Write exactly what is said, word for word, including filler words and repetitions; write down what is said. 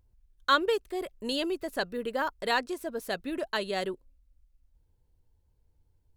అంబేద్కర్ నియమిత సభ్యుడిగా రాజ్యసభ సభ్యుడు అయ్యారు.